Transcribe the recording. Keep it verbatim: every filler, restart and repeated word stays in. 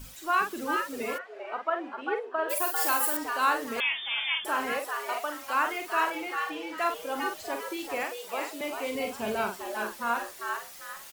स्वाक रूप में अपन बीस वर्षक शासन काल में साहेब अपन कार्यकाल में तीन टा प्रमुख शक्ति के वश में केने छला, अर्थात